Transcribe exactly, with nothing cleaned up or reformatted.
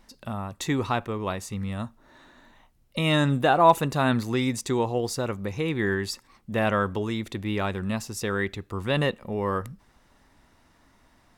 uh, to hypoglycemia. And that oftentimes leads to a whole set of behaviors that are believed to be either necessary to prevent it or